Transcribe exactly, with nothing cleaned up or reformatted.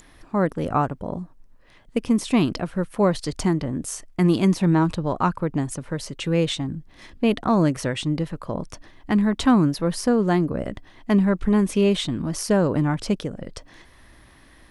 hardly audible. The constraint of her forced attendance and the insurmountable awkwardness of her situation made all exertion difficult, and her tones were so languid, and her pronunciation was so inarticulate,